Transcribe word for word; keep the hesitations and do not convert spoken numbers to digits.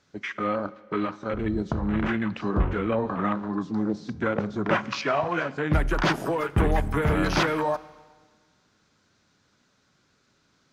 بالاخره یه جا میبینیم تو رو دلا و هر روز میرسی درجه بخی شاولت اینکه تو خودت تو ما پیش